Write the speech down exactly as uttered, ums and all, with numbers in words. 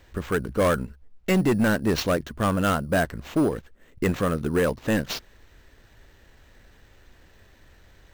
preferred the garden, and did not dislike to promenade back and forth in front of the railed fence.